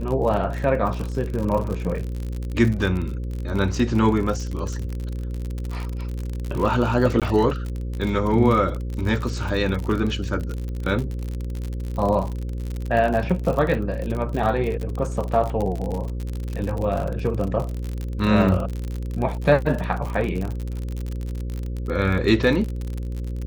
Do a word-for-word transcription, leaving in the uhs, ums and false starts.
ان هو خارج عن شخصيه ليوناردو شويه جدا. انا نسيت ان هو بيمثل اصلا. واحلى حاجه في الحوار ان هو ان هي قصه حقيقيه، انا كل ده مش مصدق، فاهم؟ اه انا شفت الراجل اللي مبني عليه القصه بتاعته اللي هو جوردن ده امم محتال بحقه حقيقي يعني. آه ايه تاني؟